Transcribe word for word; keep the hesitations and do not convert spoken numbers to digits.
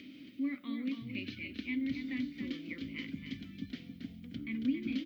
We're always patient and respectful of your pet, and we make